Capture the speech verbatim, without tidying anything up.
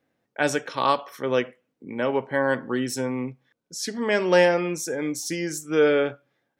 as a cop for like no apparent reason. Superman lands and sees the